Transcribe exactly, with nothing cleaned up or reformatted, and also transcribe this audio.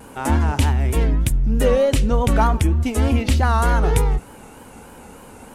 There's no computation